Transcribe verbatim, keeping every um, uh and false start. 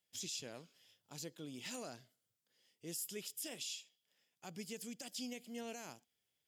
přišel a řekl jí, hele, jestli chceš, aby tě tvůj tatínek měl rád,